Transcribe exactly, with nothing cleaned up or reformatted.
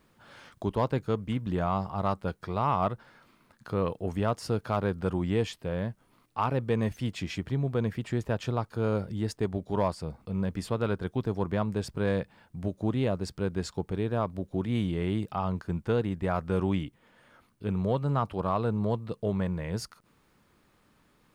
Cu toate că Biblia arată clar că o viață care dăruiește are beneficii și primul beneficiu este acela că este bucuroasă. În episoadele trecute vorbeam despre bucuria, despre descoperirea bucuriei, a încântării de a dărui. În mod natural, în mod omenesc,